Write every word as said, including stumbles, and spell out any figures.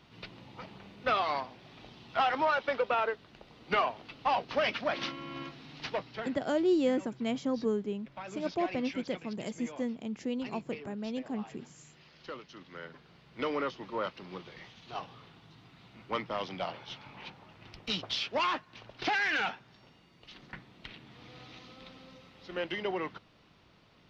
No. Uh, the more I think about it, no. Oh, wait, wait. Look, in the early years of national building, Singapore benefited from the assistance and training offered by many countries. Tell the truth, man. No one else will go after him, will they? No. One thousand dollars. Each. What? Turner! So, man, do you know what it'll...